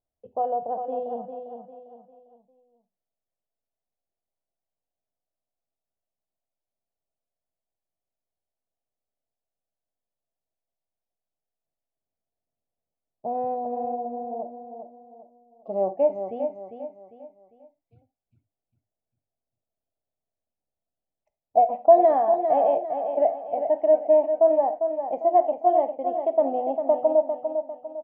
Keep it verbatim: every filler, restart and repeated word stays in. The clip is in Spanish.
Y con la otra sí. Mm, creo que sí. Es con la, eh, eh, cre- esa creo que es con la, esa es la que es con la actriz que también está como